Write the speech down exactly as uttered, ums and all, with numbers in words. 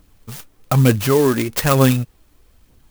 a majority telling